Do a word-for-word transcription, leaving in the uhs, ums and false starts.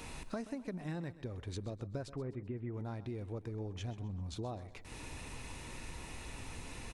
I think an anecdote is about the best way to give you an idea of what the old gentleman was like.